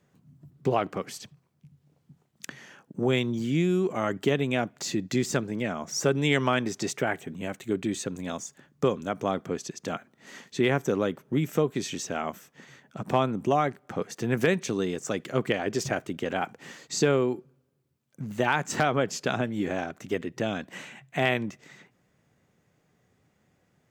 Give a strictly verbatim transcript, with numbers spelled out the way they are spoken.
blog post. When you are getting up to do something else, suddenly your mind is distracted and you have to go do something else. Boom, that blog post is done. So you have to like refocus yourself upon the blog post. And eventually it's like, okay, I just have to get up. So that's how much time you have to get it done. And